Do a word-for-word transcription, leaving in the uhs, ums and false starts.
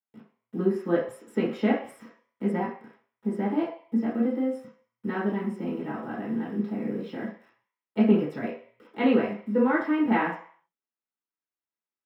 Loose lips sink ships. Is that, is that it? Is that what it is? Now that I'm saying it out loud, I'm not entirely sure. I think it's right. Anyway, the more time passed,